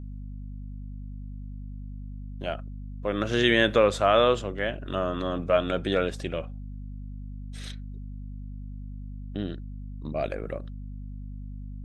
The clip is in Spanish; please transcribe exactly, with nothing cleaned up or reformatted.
Ya. Pues no sé si viene todos los sábados o qué. No, no, en plan, no he pillado el estilo. Mm, Vale, bro.